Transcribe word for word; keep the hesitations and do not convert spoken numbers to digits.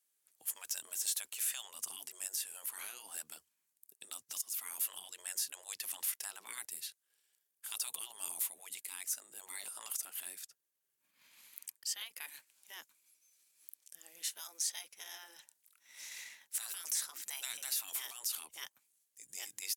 Of met, met een stukje film dat al die mensen hun verhaal hebben. En dat, dat het verhaal van al die mensen de moeite van het vertellen waard is. Gaat ook allemaal over hoe je kijkt en, en waar je aandacht aan geeft. Zeker, ja. Daar is wel een zekere verwantschap, denk ik. Daar, daar is wel een ja. verwantschap. Ja. Die, die, ja. die,